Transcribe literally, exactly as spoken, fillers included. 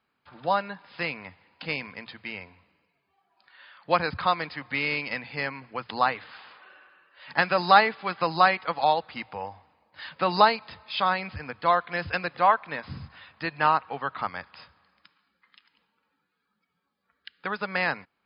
One thing came into being. What has come into being in him was life. And the life was the light of all people. The light shines in the darkness, and the darkness did not overcome it. There was a man